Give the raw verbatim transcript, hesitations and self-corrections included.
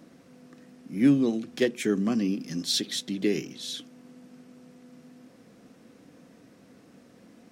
You'll get your money in sixty days.